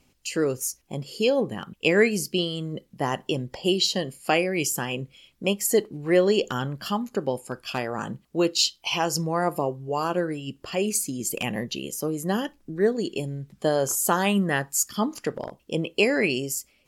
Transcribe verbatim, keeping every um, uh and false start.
truths and heal them. Aries being that impatient, fiery sign makes it really uncomfortable for Chiron, which has more of a watery Pisces energy. So he's not really in the sign that's comfortable. In Aries,